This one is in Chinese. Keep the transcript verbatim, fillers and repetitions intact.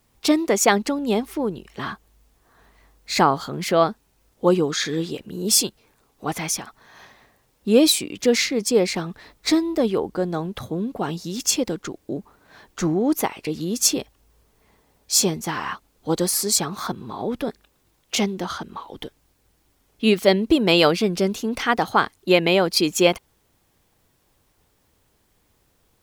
真的像中年妇女了。少恒说，我有时也迷信，我在想，也许这世界上真的有个能统管一切的主，主宰着一切。现在啊，我的思想很矛盾，真的很矛盾。玉芬并没有认真听他的话，也没有去接他。